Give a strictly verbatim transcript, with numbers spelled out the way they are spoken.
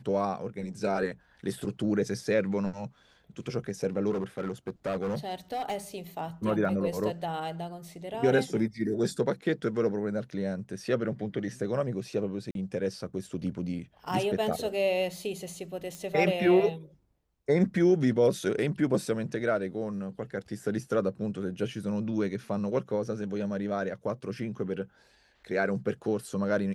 a organizzare le strutture se servono, tutto ciò che serve a loro per fare lo spettacolo, Certo, eh sì, infatti, me lo anche diranno questo è loro. da, è da Io considerare. adesso vi giro questo pacchetto e ve lo proponete al cliente, sia per un punto di vista economico, sia proprio se gli interessa questo tipo di, Ah, di io penso spettacolo. che sì, se si potesse E in più, fare... e in più vi posso, e in più possiamo integrare con qualche artista di strada, appunto, se già ci sono due che fanno qualcosa, se vogliamo arrivare a quattro cinque per creare un percorso magari